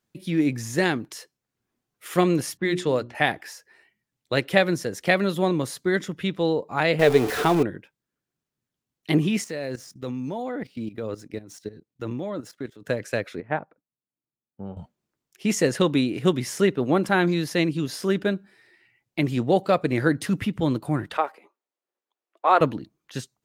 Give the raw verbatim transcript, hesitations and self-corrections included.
you exempt from the spiritual attacks. Like Kevin says, Kevin is one of the most spiritual people I have encountered. And he says the more he goes against it, the more the spiritual attacks actually happen. Oh. He says he'll be he'll be sleeping. One time he was saying he was sleeping and he woke up and he heard two people in the corner talking audibly, just